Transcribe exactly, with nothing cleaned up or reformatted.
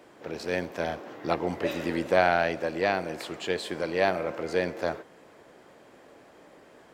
Rappresenta la competitività italiana, il successo italiano, rappresenta